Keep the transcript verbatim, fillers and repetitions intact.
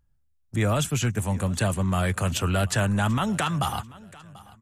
Vi har også forsøgt at få en kommentar fra Marie Consolata Namangamba.